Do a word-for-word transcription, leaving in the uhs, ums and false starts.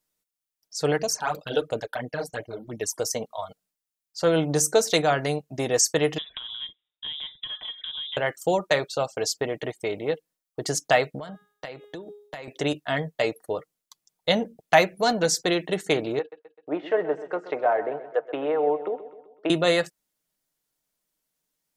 So let us have a look at the contents that we will be discussing on. So we will discuss regarding the respiratory. There are four types of respiratory failure, which is type one, type two, type three and type four. In type one respiratory failure, we shall discuss regarding the P a O two, P by F